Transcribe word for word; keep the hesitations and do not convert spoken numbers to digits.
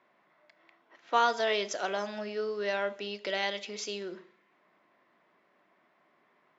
Father is alone. You will be glad to see you.